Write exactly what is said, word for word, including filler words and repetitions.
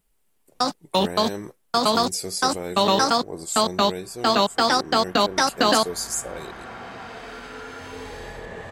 Graham Cancer Survival was a fundraiser for the American Cancer Society.